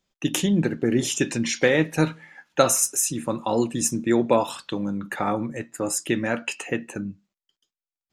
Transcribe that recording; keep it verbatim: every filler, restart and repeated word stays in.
Die Kinder berichteten später, dass sie von all diesen Beobachtungen kaum etwas gemerkt hätten.